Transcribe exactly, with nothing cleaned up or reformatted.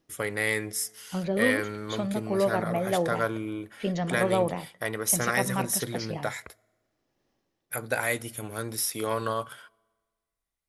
finance Els adults آمم، són de ممكن color مثلًا أروح vermell daurat, أشتغل fins a marró planning daurat, يعني بس أنا sense cap عايز آخد marca السلم من especial. تحت. أبدأ عادي كمهندس صيانة